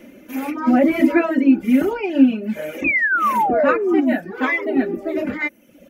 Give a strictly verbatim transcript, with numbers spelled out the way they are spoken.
What is Rosie doing? Talk to him. Talk to him.